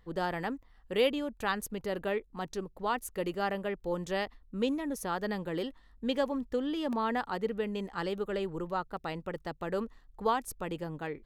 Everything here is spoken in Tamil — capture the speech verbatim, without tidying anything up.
உதாரணம், ரேடியோ டிரான்ஸ்மிட்டர்கள் மற்றும் குவார்ட்ஸ் கடிகாரங்கள் போன்ற மின்னணு சாதனங்களில் மிகவும் துல்லியமான அதிர்வெண்ணின் அலைவுகளை உருவாக்க பயன்படுத்தப்படும் குவார்ட்ஸ் படிகங்கள்.